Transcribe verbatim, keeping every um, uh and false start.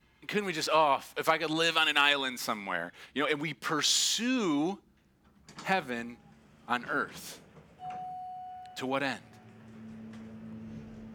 Couldn't we just, oh, if I could live on an island somewhere, you know, and we pursue heaven on earth. To what end?